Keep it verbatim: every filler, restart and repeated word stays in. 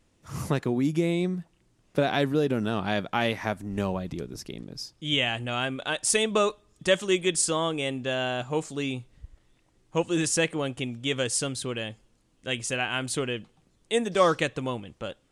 like a Wii game. But I really don't know. I have I have no idea what this game is. Yeah, no, I'm uh, same boat. Definitely a good song, and uh, hopefully, hopefully the second one can give us some sort of, like I said, I, I'm sort of in the dark at the moment, but